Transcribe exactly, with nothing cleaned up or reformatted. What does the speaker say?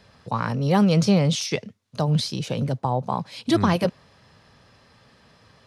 哇，你让年轻人选东西，选一个包包，你就把一个